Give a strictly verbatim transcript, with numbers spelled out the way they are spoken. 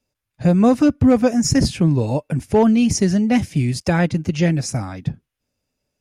Her mother, brother and sister-in-law and four nieces and nephews died in the genocide.